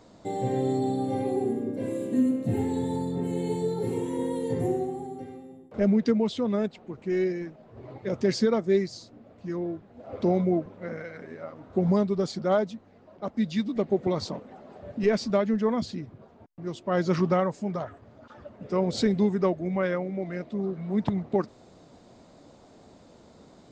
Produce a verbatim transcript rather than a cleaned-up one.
É muito emocionante, porque é a terceira vez que eu tomo é, o comando da cidade a pedido da população. E é a cidade onde eu nasci. Meus pais ajudaram a fundar. Então, sem dúvida alguma, é um momento muito importante.